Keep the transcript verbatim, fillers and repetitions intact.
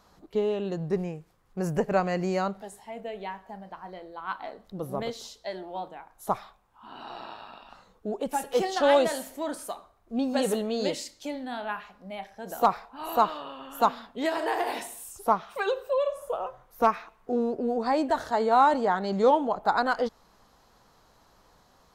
كل الدنيا مزدهرة ماليا. بس هيدا يعتمد على العقل بالضبط. مش الوضع. صح. فكلنا عنا الفرصة مية بالمية، مش كلنا راح ناخدها. صح صح صح يا ناس. صح في الفرصة. صح. وهيدا خيار. يعني اليوم وقت أنا